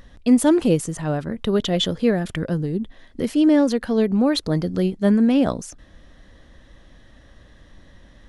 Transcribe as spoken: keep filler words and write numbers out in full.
In some cases, however, to which I shall hereafter allude, the females are colored more splendidly than the males.